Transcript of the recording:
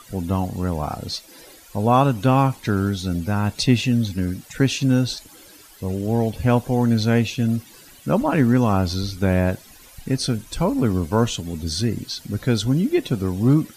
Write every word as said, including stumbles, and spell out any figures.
people don't realize. A lot of doctors and dietitians, nutritionists, the World Health Organization, nobody realizes that it's a totally reversible disease, because when you get to the root